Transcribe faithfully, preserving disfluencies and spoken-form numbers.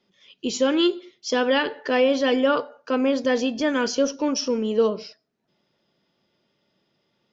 I Sony sabrà què és allò que més desitgen els seus consumidors.